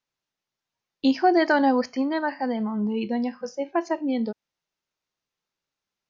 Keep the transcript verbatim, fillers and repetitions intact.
Hijo de don Agustín de Majademonde y doña Josefa Sarmiento.